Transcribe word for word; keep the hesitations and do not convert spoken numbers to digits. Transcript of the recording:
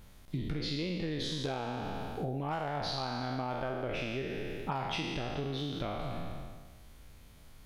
Il presidente del Sudan, Omar Hassan Ahmad al-Bashir, ha accettato il risultato.